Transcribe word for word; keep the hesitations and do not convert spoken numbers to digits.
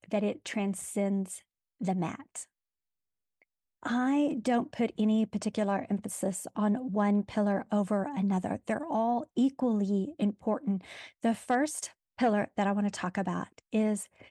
that it transcends the mat. I don't put any particular emphasis on one pillar over another. They're all equally important. The first pillar that I want to talk about is